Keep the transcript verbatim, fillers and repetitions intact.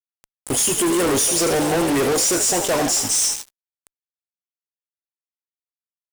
Pour soutenir le sous-amendement numéro sept cent quarante-six.